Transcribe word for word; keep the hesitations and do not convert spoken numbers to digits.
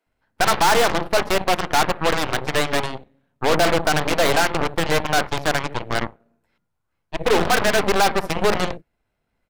తన భార్య municipal chairperson కాకపోవడమే మంచిదైందని ఓటర్లు తన మీద ఎలాంటి ఒత్తిడి లేకుండా చేశారని తెలిపారు. ఇప్పుడు ఉమ్మడి మెదక్ జిల్లాకు సింగూరు